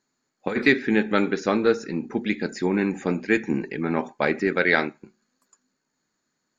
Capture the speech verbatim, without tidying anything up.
Heute findet man besonders in Publikationen von Dritten immer noch beide Varianten.